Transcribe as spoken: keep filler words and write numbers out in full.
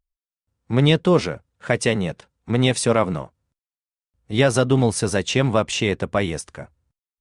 Мне тоже, хотя нет, мне все равно. Я задумался, зачем вообще эта поездка.